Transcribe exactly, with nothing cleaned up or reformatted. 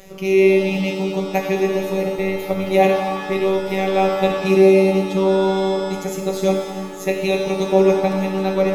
que viene con contagio desde fuerte familiar, pero que al advertir hecho dicha situación se activa el protocolo. Estamos en una cuarentena